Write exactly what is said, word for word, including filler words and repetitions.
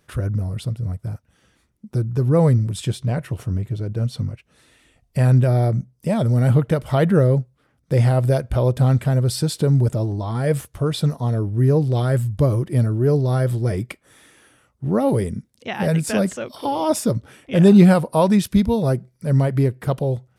treadmill or something like that. The the rowing was just natural for me because I'd done so much. And um, yeah, when I hooked up Hydrow, they have that Peloton kind of a system with a live person on a real live boat in a real live lake rowing. Yeah, I and think it's that's like so cool. Awesome. Yeah. And then you have all these people, like there might be a couple